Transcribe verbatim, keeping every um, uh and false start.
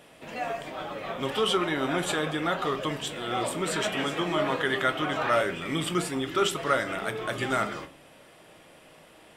Но в то же время мы все одинаковы в том смысле, что мы думаем о карикатуре правильно. Ну, в смысле не то, что правильно, а одинаково.